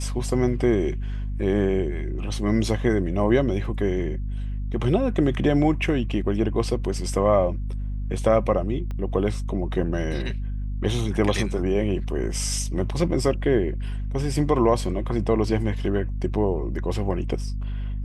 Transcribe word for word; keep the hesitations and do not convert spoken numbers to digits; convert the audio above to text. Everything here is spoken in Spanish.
Justamente eh, recibí un mensaje de mi novia, me dijo que, que pues nada, que me quería mucho y que cualquier cosa pues estaba, estaba para mí, lo cual es como que me, Mm, me hizo sentir qué bastante lindo. bien y pues me puse a pensar que casi siempre lo hace, ¿no? Casi todos los días me escribe tipo de cosas bonitas.